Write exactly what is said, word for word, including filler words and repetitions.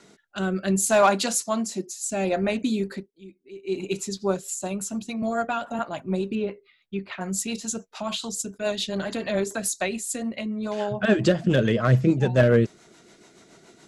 Um, and so I just wanted to say, and maybe you could, you, it, it is worth saying something more about that. Like maybe it, you can see it as a partial subversion. I don't know. Is there space in, in your... Oh, definitely. I think that there is